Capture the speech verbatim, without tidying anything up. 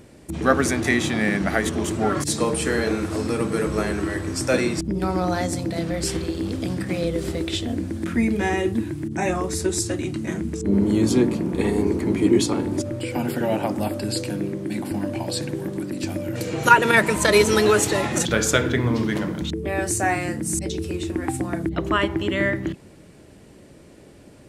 Representation in high school sports. Sculpture and a little bit of Latin American studies. Normalizing diversity in creative fiction. Pre-med, I also studied dance. Music and computer science. Trying to figure out how leftists can make foreign policy to work with each other. Latin American studies and linguistics. Dissecting the moving image. Neuroscience, education reform. Applied theater.